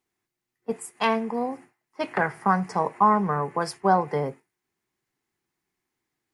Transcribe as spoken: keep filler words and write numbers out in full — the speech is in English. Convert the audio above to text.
Its angled, thicker frontal armour was welded.